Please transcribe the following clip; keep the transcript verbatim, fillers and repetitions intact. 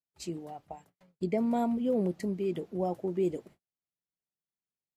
cewa fa idan ma yau mutum bai da uwa ko bai da